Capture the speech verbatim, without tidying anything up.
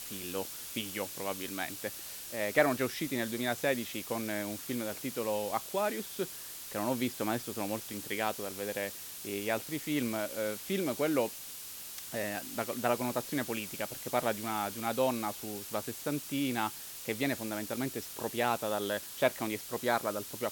Fillo, figlio probabilmente, eh, che erano già usciti nel duemilasedici con eh, un film dal titolo Aquarius, che non ho visto ma adesso sono molto intrigato dal vedere gli altri film. Eh, film quello eh, da, dalla connotazione politica, perché parla di una, di una donna su, sulla sessantina che viene fondamentalmente espropriata, dal, cercano di espropriarla dal proprio